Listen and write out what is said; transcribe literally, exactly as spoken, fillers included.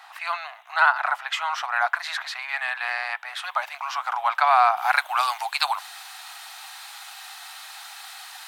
Una reflexión sobre la crisis que se vive en el P S O E. Parece incluso que Rubalcaba ha reculado un poquito. Bueno,